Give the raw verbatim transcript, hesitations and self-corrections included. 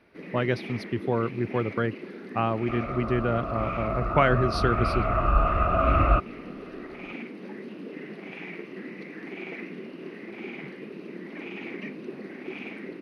Well, I guess since before before the break, uh, we did we did uh, uh, acquire his services.